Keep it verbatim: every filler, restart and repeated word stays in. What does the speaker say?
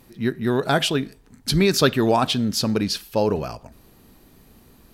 You're, you're actually, to me, it's like you're watching somebody's photo album.